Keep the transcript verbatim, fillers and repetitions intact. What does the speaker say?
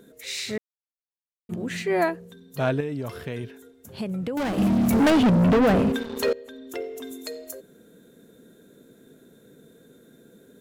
是不是 بله یا خیر เห็นด้วยไม่เห็นด้วย